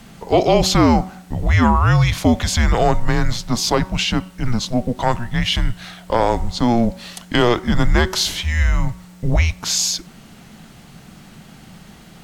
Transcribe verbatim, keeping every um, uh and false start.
Also, we are really focusing on men's discipleship in this local congregation. Um, so uh, in the next few weeks,